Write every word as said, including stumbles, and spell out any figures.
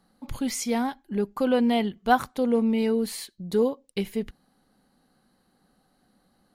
Prussien, le colonel Bartholomäus d'O est fait prisonnier.